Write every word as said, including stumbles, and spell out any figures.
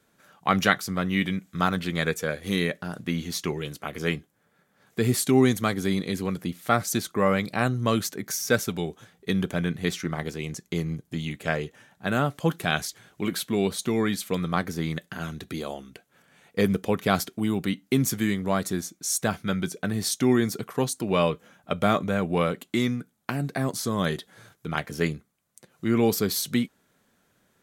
I'm Jackson Van Uden, Managing Editor here at The Historians Magazine. The Historians Magazine is one of the fastest growing and most accessible independent history magazines in the U K, and our podcast will explore stories from the magazine and beyond. In the podcast, we will be interviewing writers, staff members and historians across the world about their work in and outside the magazine. We will also speak